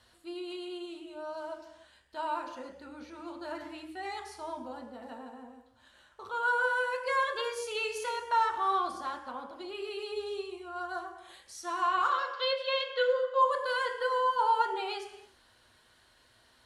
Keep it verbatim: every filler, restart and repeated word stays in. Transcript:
Fille, tâche toujours de lui faire son bonheur. Regardez si ses parents attendris, sacrifiez tout pour te donner.